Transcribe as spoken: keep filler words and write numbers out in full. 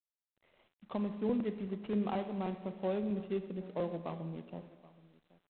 Die Kommission wird diese Themen allgemein verfolgen mit Hilfe des Eurobarometers.